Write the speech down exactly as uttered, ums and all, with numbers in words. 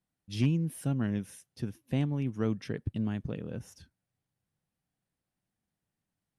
Gene Summers to the Family Road Trip in my playlist.